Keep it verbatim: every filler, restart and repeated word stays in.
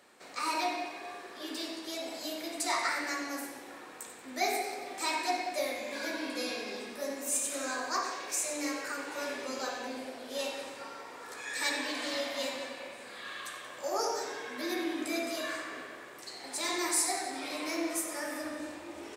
әріп үйреткен екінші анамыз. Біз тәртіпті, білімді, үлкен сыйлауға, кісіні қамқор бола білуге тәрбиелеген. Ол білімді де жанашыр менің ұстазым.